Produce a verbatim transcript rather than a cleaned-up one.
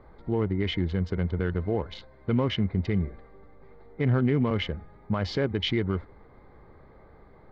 explore the issues incident to their divorce. The motion continued. In her new motion, Mai said that she had